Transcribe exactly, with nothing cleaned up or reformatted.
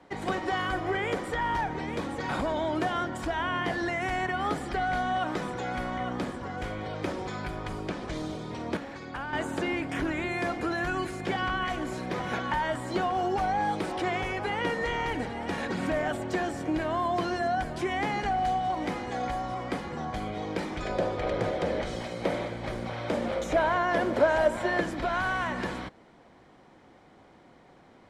Without return, hold on tight, little star. I see clear blue skies as your world's caving in. There's just no look at all. Time passes by.